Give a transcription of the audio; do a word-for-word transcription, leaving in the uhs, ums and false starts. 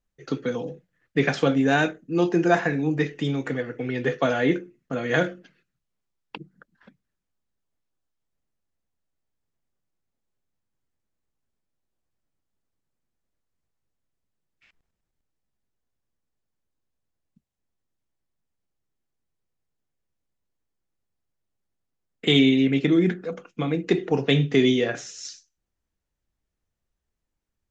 pero de casualidad, ¿no tendrás algún destino que me recomiendes para ir, para viajar? Eh, me quiero ir aproximadamente por veinte días.